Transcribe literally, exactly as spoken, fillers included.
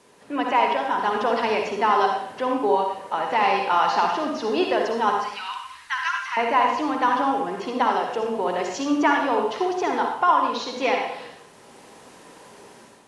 那么在专访当中，他也提到了中国呃在呃少数族裔的宗教自由。那刚才在新闻当中，我们听到了中国的新疆又出现了暴力事件。